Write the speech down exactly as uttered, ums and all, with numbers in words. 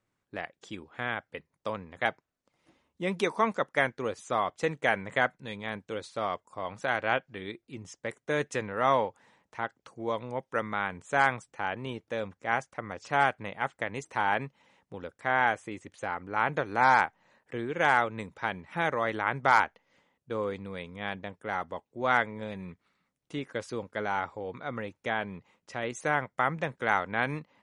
และ คิว ห้า เป็นต้นนะครับยังเกี่ยวข้องกับการตรวจสอบเช่นกันนะครับหน่วยงานตรวจสอบของสหรัฐหรือ Inspector General ทักท้วงงบประมาณสร้างสถานีเติมก๊าซธรรมชาติในอัฟกานิสถานมูลค่าสี่สิบสามล้านดอลลาร์หรือราว หนึ่งพันห้าร้อย ล้านบาทโดยหน่วยงานดังกล่าวบอกว่าเงินที่กระทรวงกลาโหมอเมริกันใช้สร้างปั๊มดังกล่าวนั้น